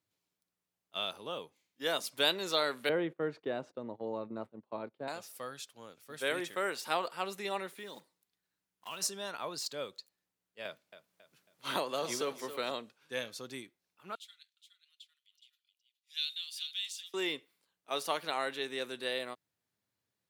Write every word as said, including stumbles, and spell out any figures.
Uh, hello. Yes, Ben is our very first guest on the Whole Lot of Nothing podcast. The first one. First Very feature. first. How how does the honor feel? Honestly, man, I was stoked. Yeah. yeah, yeah, yeah. Wow, that was he so was profound. So, damn, so deep. I'm not trying to, I'm trying to, I'm trying to be deep. Yeah, no, so basically, I was talking to R J the other day, and I